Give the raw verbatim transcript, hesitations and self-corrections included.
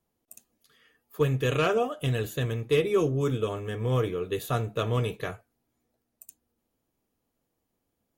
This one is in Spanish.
Fue enterrado en el Cementerio Woodlawn Memorial de Santa Mónica.